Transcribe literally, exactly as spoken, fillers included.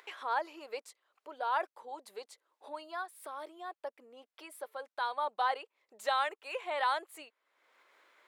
ਹਾਲ ਹੀ ਵਿੱਚ ਪੁਲਾੜ ਖੋਜ ਵਿੱਚ ਹੋਈਆਂ ਸਾਰੀਆਂ ਤਕਨੀਕੀ ਸਫ਼ਲਤਾਵਾਂ ਬਾਰੇ ਜਾਣ ਕੇ ਹੈਰਾਨ ਸੀ।